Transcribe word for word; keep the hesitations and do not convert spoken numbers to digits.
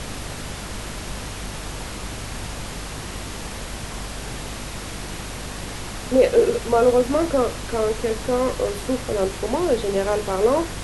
Mais euh, malheureusement, quand, quand quelqu'un euh, souffre d'un trauma, en général parlant,